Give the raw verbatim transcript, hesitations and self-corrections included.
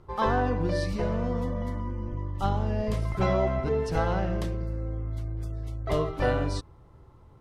I was young, I felt the tide of past.